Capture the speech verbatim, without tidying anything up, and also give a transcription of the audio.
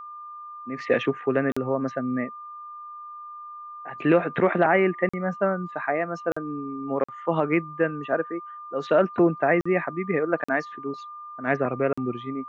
نفسي اشوف فلان اللي هو مثلا مات. هتروح تروح لعيل تاني مثلا في حياة مثلا مرفهة جدا مش عارف ايه، لو سألته انت عايز ايه يا حبيبي هيقول لك انا عايز فلوس، انا عايز عربية لامبورجيني،